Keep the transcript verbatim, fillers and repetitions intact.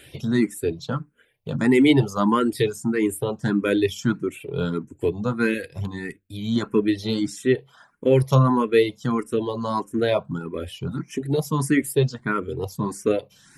şekilde yükseleceğim. Ya ben eminim zaman içerisinde insan tembelleşiyordur e, bu konuda ve hani iyi yapabileceği işi ortalama belki ortalamanın altında yapmaya başlıyordur. Çünkü nasıl olsa yükselecek abi. Nasıl olsa